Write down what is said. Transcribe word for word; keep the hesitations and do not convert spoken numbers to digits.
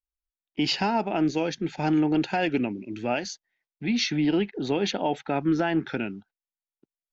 Ich habe an solchen Verhandlungen teilgenommen und weiß, wie schwierig solche Aufgaben sein können.